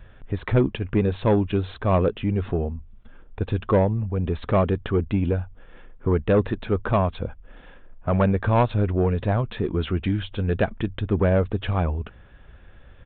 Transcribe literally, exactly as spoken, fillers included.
His coat had been a soldier's scarlet uniform that had gone, when discarded, to a dealer who had dealt it to a carter, and when the carter had worn it out, it was reduced and adapted to the wear of the child.